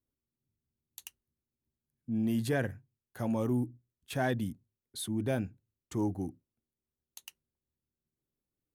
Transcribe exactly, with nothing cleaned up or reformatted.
Nijar, Kamaru, Chadi, Sudan, Togo.